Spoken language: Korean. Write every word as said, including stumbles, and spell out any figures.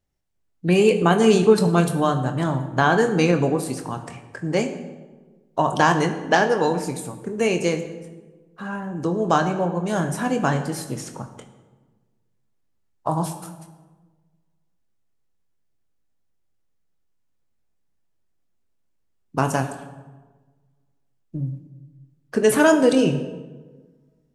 매일, 만약에 이걸 정말 좋아한다면 나는 매일 먹을 수 있을 것 같아. 근데, 어, 나는? 나는 먹을 수 있어. 근데 이제, 아, 너무 많이 먹으면 살이 많이 찔 수도 있을 것 같아. 어, 맞아. 음. 근데 사람들이